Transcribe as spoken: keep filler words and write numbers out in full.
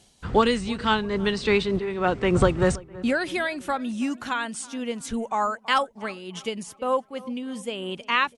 What is UConn administration doing about things like this? You're hearing from UConn students who are outraged and spoke with NewsAid after